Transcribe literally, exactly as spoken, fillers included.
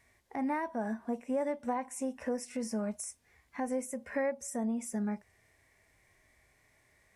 Anapa, like the other Black Sea coast resorts, has a superb sunny summer.